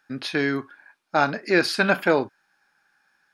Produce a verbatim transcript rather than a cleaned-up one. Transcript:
to an eosinophil.